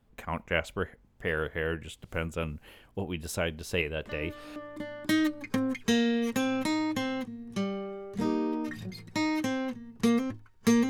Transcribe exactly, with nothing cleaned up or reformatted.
Count Jasper Pear hair. Just depends on what we decide to say that day.